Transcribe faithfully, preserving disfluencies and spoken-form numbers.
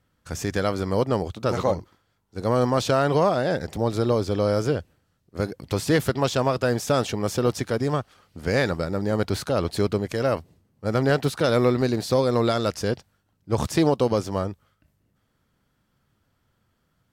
חסית אליו זה מאוד נמוך, אתה יודע, נכון. זה גם מה שהעין רואה, אתמול זה לא, זה לא היה זה. ותוסיף את מה שאמרת עם סאנס, שהוא מנסה להוציא קדימה, ואין, הבאדם נהיה מתוסכל, הוציא אותו מכליו. הבאדם נהיה מתוסכל, אין לו למי למסור, אין לו לאן לצאת, לוחצים אותו בזמן.